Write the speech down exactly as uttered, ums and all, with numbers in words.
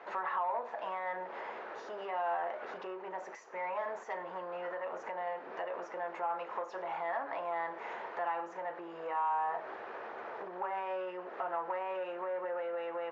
for health, and he uh, he gave me this experience, and he knew that it was gonna that it was gonna draw me closer to him, and that I was gonna be uh, way on a way way way way way way